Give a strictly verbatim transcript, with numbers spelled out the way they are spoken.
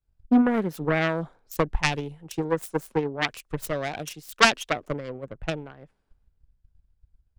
"You might as well," said Patty, and she listlessly watched Priscilla as she scratched out the name with a penknife.